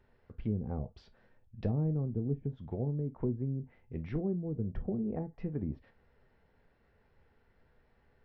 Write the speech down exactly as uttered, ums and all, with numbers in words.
European Alps. Dine on delicious gourmet cuisine. Enjoy more than twenty activities.